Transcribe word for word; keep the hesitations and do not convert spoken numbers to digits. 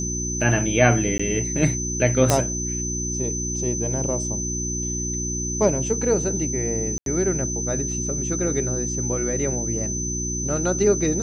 tan amigable la cosa. Claro, sí, sí, tenés razón. Bueno, yo creo, Santi, que si hubiera un apocalipsis zombie, yo creo que nos desenvolveríamos bien. No, no te digo que, no